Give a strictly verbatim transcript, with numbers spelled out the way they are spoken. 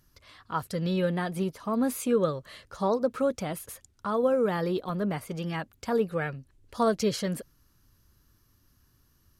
after neo-Nazi Thomas Sewell called the protests Our Rally on the messaging app Telegram. Politicians